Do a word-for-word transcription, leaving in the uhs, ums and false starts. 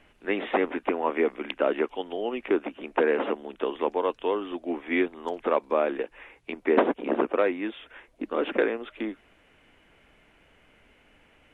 nem sempre tem uma viabilidade econômica, de que interessa muito aos laboratórios, o governo não trabalha em pesquisa para isso, e nós queremos que